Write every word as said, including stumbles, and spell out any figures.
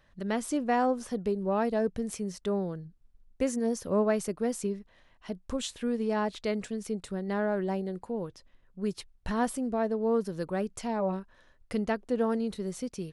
The massive valves had been wide open since dawn. Business, always aggressive, had pushed through the arched entrance into a narrow lane and court, which, passing by the walls of the great tower, conducted on into the city.